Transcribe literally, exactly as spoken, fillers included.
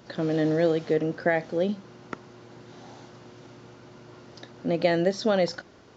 coming in really good and crackly. And again, this one is